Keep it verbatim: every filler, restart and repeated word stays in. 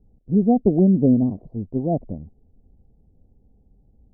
He's at the wind vane offices directing.